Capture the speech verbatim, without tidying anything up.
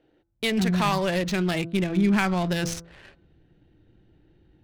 into mm-hmm. college, and like, you know, you have all this